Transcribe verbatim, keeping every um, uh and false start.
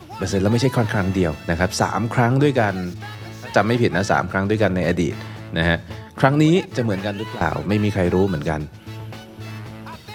เบอร์เซ็นต์แล้วไม่ใช่ครั้งครั้งเดียวนะครับสามครั้งด้วยกันจำไม่ผิดนะสามครั้งด้วยกันในอดีตนะฮะครั้งนี้จะเหมือนกันหรือเปล่าไม่มีใครรู้เหมือนกัน